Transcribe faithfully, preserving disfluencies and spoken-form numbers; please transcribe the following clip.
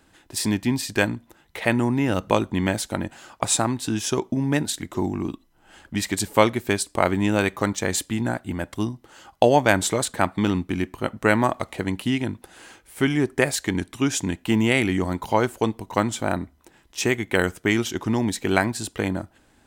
da Zinedine Zidane kanonerede bolden i maskerne og samtidig så umenneskeligt cool ud. Vi skal til folkefest på Avenida de Concha Espina i Madrid, overvære en slåskamp mellem Billy Bremner og Kevin Keegan, følge daskende, dryssende, geniale Johan Cruyff rundt på grønsværen, tjekke Gareth Bales økonomiske langtidsplaner,